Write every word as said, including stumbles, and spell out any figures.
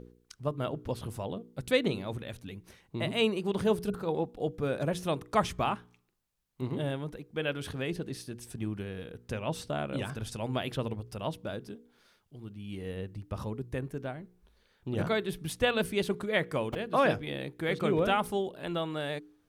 wat mij op was gevallen. Uh, twee dingen over de Efteling. Mm-hmm. Eén, uh, ik wil nog heel veel terugkomen op, op uh, restaurant Kasbah. Mm-hmm. Uh, want ik ben daar dus geweest. Dat is het vernieuwde terras daar. Ja. Of het restaurant. Maar ik zat er op het terras buiten. Onder die, uh, die pagodententen daar. Ja. Dan kan je dus bestellen via zo'n Q R-code. Hè? Dus oh, ja. dan heb je een Q R-code nieuw, op tafel. En dan uh,